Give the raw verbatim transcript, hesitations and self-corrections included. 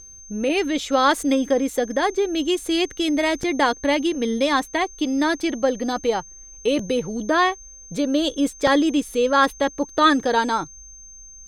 में विश्वास नेईं करी सकदा जे मिगी सेह्त केंदरै च डाक्टरै गी मिलने आस्तै किन्ना चिर बलगना पेआ! एह् बेहूदा ऐ जे में इस चाल्ली दी सेवा आस्तै भुगतान करा ना आं।